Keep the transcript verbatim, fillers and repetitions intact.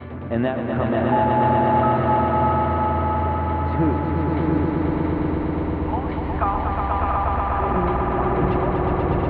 And that comes two.